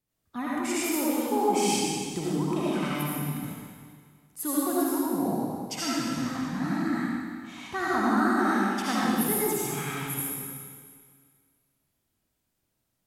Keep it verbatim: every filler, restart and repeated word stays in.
而不是作为故事读给孩子们的。祖父祖母唱给爸爸妈妈，爸爸妈妈唱给自己的孩子。